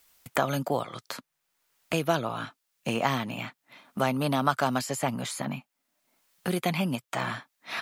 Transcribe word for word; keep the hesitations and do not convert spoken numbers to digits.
että olen kuollut. Ei valoa, ei ääniä, vain minä makaamassa sängyssäni. Yritän hengittää,